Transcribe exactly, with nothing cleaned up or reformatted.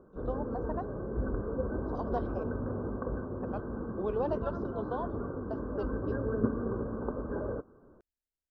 احطهم مثلا في افضل حال. تمام. والولد نفس النظام بس